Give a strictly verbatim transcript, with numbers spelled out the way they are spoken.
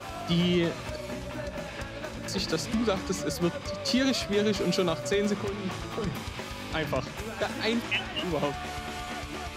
die sich, dass du dachtest, es wird tierisch schwierig und schon nach zehn Sekunden einfach. Da ein überhaupt.